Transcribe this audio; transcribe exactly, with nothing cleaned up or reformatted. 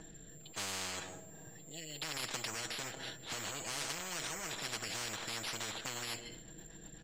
Uh, you, you do need some direction. So I'm, I, I want to see the behind the scenes for this movie.